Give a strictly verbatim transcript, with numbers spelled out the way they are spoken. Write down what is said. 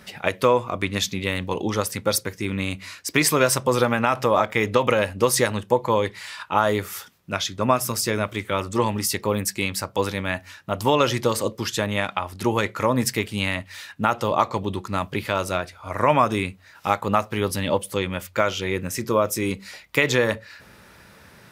aj to, aby dnešný deň bol úžasný, perspektívny. Z príslovia sa pozrieme na to, aké je dobré dosiahnuť pokoj aj v našich domácnostiach. Napríklad v druhom liste Korinským sa pozrieme na dôležitosť odpúšťania a v druhej Kronickej knihe na to, ako budú k nám prichádzať hromady a ako nadprirodzene obstojíme v každej jednej situácii. Keďže